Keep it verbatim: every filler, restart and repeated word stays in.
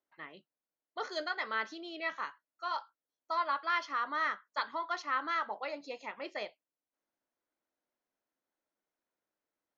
ไหนเมื่อคืนตั้งแต่มาที่นี่เนี่ยค่ะก็ต้อนรับล่าช้ามากจัดห้องก็ช้ามากบอกว่ายังเคลียร์แขกไม่เสร็จ